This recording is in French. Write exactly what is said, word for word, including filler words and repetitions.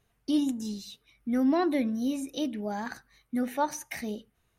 Il dit : Nos mains de Nyse, Édouard, nos forces créent